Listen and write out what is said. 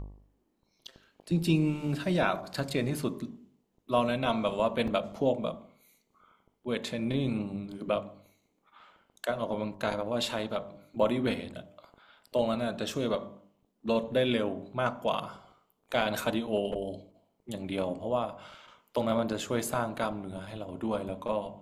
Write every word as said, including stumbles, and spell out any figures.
จริงๆถ้าอยากชัดเจนที่สุดเราแนะนำแบบว่าเป็นแบบพวกแบบเวทเทรนนิ่งหรือแบบการออกกำลังกายแบบว่าใช้แบบบอดี้เวทอะตรงนั้นน่ะจะช่วยแบบลดได้เร็วมากกว่าการคาร์ดิโออย่างเดียวเพราะว่าตรงนั้นมันจะช่วยสร้างกล้ามเนื้อให้เราด้วยแล้วก็